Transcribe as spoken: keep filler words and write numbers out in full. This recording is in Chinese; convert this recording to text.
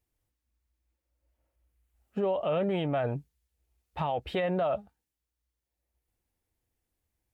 若儿女们跑偏了，